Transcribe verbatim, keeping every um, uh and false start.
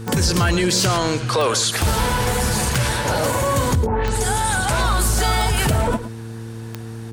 This is my new song, Close.